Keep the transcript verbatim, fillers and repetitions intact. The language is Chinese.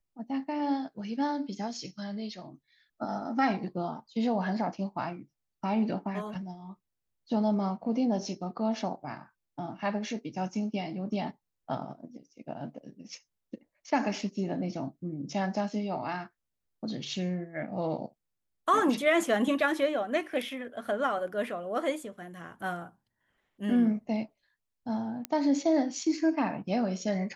我大概我一般比较喜欢那种呃外语歌，其实我很少听华语。华语的话，可哦，能就那么固定的几个歌手吧，嗯，还都是比较经典，有点呃这这个的上个世纪的那种，嗯，像张学友啊，或者是哦还哦，有谁？你居然喜欢听张学友，那可是很老的歌手了，我很喜欢他。嗯嗯，嗯，对，呃，但是现在新生代的也有一些人